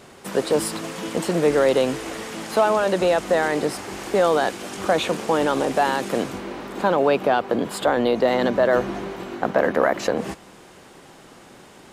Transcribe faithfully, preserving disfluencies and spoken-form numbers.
But just, it's invigorating. So I wanted to be up there and just feel that pressure point on my back and kind of wake up and start a new day in a better, a better direction.